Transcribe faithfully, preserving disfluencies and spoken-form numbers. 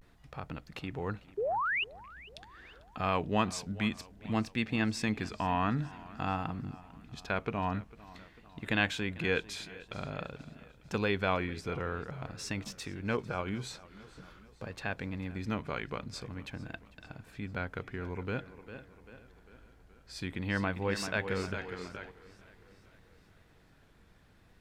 Popping up the keyboard. Uh, once beats, once B P M sync is on, um, just tap it on. You can actually get uh, delay values that are uh, synced to note values by tapping any of these note value buttons. So let me turn that uh, feedback up here a little bit, so you can hear my voice echoed